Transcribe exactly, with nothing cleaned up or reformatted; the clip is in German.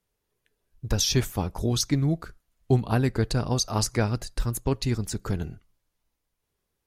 Das Schiff war groß genug, um alle Götter aus Asgard transportieren zu können.